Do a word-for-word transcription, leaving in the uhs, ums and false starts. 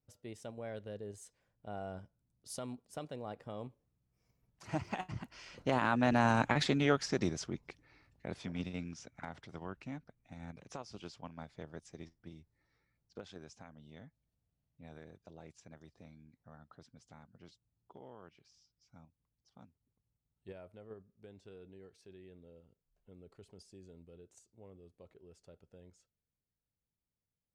must be somewhere that is uh, some something like home. Yeah, I'm in uh, actually New York City this week. Got a few meetings after the WordCamp, and it's also just one of my favorite cities to be, especially this time of year. You know, the, the lights and everything around Christmas time are just gorgeous. So it's fun. Yeah, I've never been to New York City in the in the Christmas season, but it's one of those bucket list type of things.